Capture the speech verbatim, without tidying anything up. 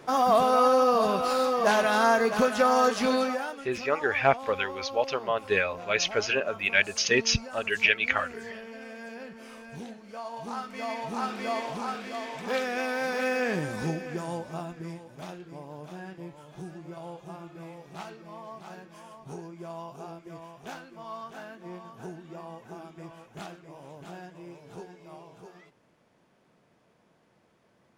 His younger half-brother was Walter Mondale, Vice President of the United States under Jimmy Carter.